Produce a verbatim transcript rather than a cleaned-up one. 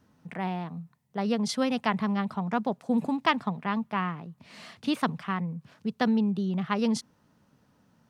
แรงและยังช่วยในการทำงานของระบบภูมิคุ้มกันของร่างกายที่สำคัญวิตามินดีนะคะยัง